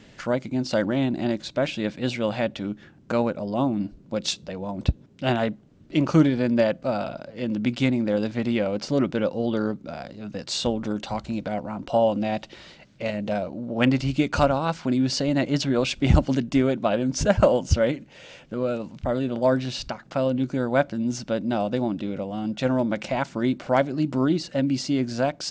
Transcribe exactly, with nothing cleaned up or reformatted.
strike against Iran, and especially if Israel had to go it alone, which they won't. And I included in that, uh, in the beginning there, the video, it's a little bit older, uh, you know, that soldier talking about Ron Paul and that. And uh, when did he get cut off? When he was saying that Israel should be able to do it by themselves, right? The, probably the largest stockpile of nuclear weapons, but no, they won't do it alone. General McCaffrey privately briefs N B C execs